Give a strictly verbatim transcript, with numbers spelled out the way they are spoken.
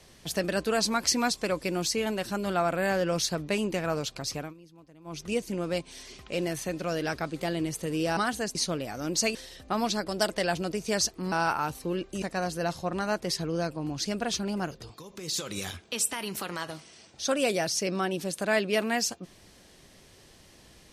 Las temperaturas máximas, pero que nos siguen dejando en la barrera de los veinte grados casi. Ahora mismo tenemos diecinueve en el centro de la capital en este día más soleado. Enseguida vamos a contarte las noticias a azul y sacadas de la jornada. Te saluda como siempre Sonia Maroto. COPE Soria. Estar informado. Soria ya se manifestará el viernes